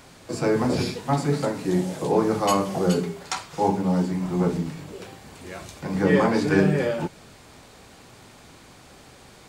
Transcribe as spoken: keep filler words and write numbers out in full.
So massive, massive thank you for all your hard work organising the wedding. Yeah. And you have yeah, managed yeah, it. Yeah.